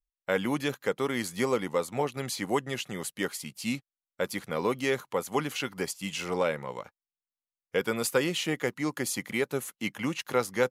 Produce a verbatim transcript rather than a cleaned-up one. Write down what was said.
о людях, которые сделали возможным сегодняшний успех сети, о технологиях, позволивших достичь желаемого. Это настоящая копилка секретов и ключ к разгадке